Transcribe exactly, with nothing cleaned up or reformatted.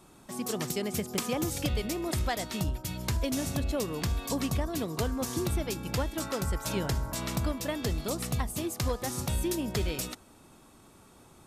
Y promociones especiales que tenemos para ti. En nuestro showroom, ubicado en Ongolmo quince veinticuatro Concepción. Comprando en dos a seis cuotas sin interés.